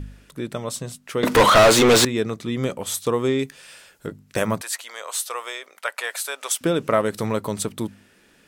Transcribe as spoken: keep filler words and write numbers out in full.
kdy tam vlastně člověk prochází mezi jednotlivými ostrovy, tematickými ostrovy, tak jak jste dospěli právě k tomuhle konceptu?